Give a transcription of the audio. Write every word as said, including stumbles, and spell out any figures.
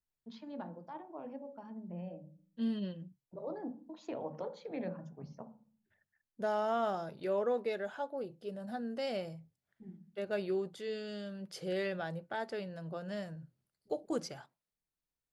취미 말고 다른 걸 해볼까 하는데, 음, 너는 혹시 어떤 취미를 가지고 있어? 나 여러 개를 하고 있기는 한데, 음. 내가 요즘 제일 많이 빠져 있는 거는 꽃꽂이야.